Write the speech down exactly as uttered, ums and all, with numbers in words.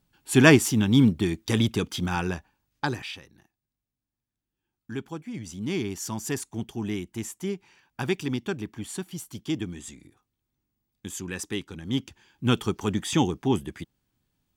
Cela est synonyme de qualité optimale à la chaîne. Le produit usiné est sans cesse contrôlé et testé avec les méthodes les plus sophistiquées de mesure. Sous l'aspect économique, notre production repose depuis